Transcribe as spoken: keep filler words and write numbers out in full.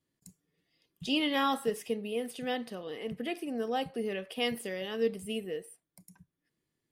Gene analysis can be instrumental in predicting the likelihood of cancer and other diseases.